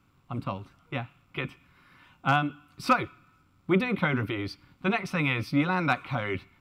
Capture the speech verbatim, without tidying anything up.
I'm told. Yeah, good. Um, so we do code reviews. The next thing is you land that code,